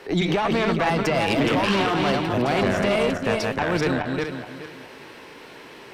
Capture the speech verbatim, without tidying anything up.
You got me on a bad day. You called me on like Wednesday. I was in.